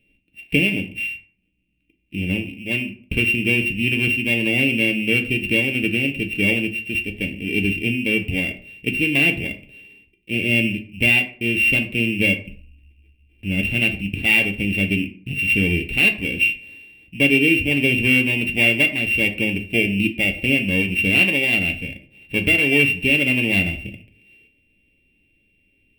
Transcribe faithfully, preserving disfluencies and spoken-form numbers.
families. You know, one person goes to the University of Illinois, and then their kids go, and their grandkids go, and it's just a thing. It is in their blood. It's in my blood. And that is something that, you know, I try not to be proud of things I didn't necessarily accomplish, but it is one of those rare moments where I let myself go into full meatball fan mode and say, I'm an Illini fan. For better or worse, damn it, I'm an Illini fan.